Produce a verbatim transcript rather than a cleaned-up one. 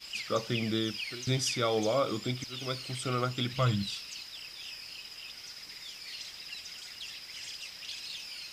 para atender presencial lá, eu tenho que ver como é que funciona naquele país.